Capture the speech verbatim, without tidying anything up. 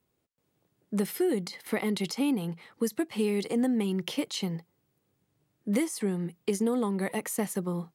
The food for entertaining was prepared in the main kitchen. This room is no longer accessible.